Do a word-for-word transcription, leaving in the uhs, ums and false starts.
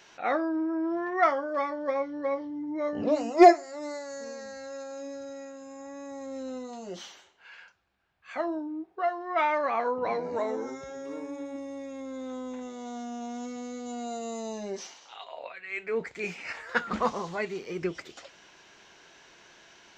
Oh, wat een doektie. Oh, wat een doektie.